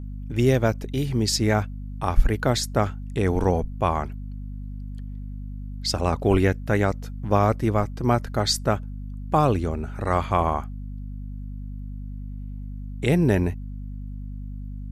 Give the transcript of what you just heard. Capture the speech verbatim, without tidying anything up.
vievät ihmisiä Afrikasta Eurooppaan. Salakuljettajat vaativat matkasta paljon rahaa. Ennen